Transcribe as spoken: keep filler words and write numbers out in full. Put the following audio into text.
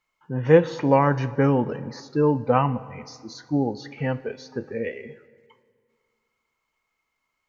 This large building still dominates the school's campus today.